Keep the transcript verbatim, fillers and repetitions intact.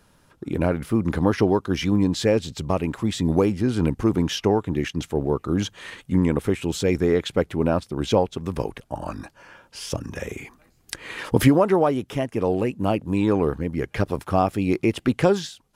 The United Food and Commercial Workers Union says it's about increasing wages and improving store conditions for workers. Union officials say they expect to announce the results of the vote on Sunday. Well, if you wonder why you can't get a late-night meal or maybe a cup of coffee, it's because